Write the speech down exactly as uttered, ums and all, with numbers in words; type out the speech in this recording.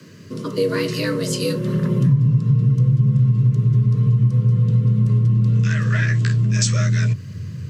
I'll be right here with you. Iraq. That's where I got